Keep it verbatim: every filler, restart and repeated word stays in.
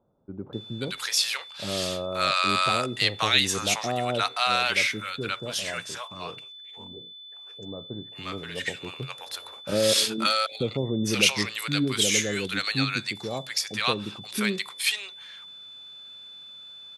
de de précision. De précision. Heu et Heu pareil, et ça change au pareil, niveau ça de la change au niveau de la hache, heu, de la hache, heu, posture de et la cetera. posture Alors et cetera. attention, Ah heu, on me on m'appelle, on excuse-moi, m'appelle, dans n'importe excuse-moi, quoi. n'importe quoi. Hem, ça Hem, change au niveau ça de la change au niveau de la posture, de la manière de posture, la de la manière de découpe la et cetera. découpe, et On peut cetera. faire une On découpe peut faire une fine. découpe fine.